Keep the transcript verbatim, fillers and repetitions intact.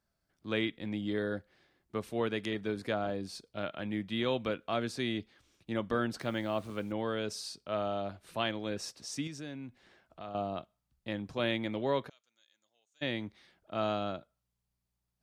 late in the year before they gave those guys a, a new deal. But obviously, you know, Burns coming off of a Norris uh, finalist season uh, and playing in the World Cup and the, and the whole thing, uh,